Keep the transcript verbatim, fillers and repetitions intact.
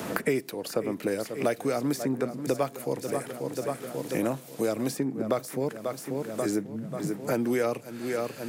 eight or seven players. Like we are missing the, the back four there. You know, we are missing the back four. Is a, is a, and we are and we are.